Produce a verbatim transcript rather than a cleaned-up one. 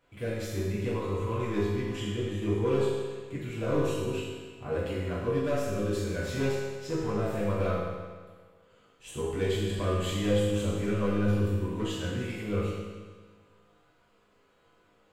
Ήταν στενή και μακροχρόνιοι δεσμοί που συνδέουν τις δύο χώρες και τους λαούς τους, αλλά και η δυνατότητα στενότερης συνεργασίας σε πολλά θέματα. Στο πλαίσιο της παρουσίας του στα Τύρανα, ο Έλληνας Πρωθυπουργός συναντήθηκε και με